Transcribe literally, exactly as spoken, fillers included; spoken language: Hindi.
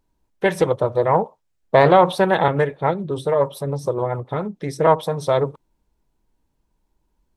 फिर से बता दे रहा हूँ। पहला ऑप्शन है आमिर खान, दूसरा ऑप्शन है सलमान खान, तीसरा ऑप्शन शाहरुख।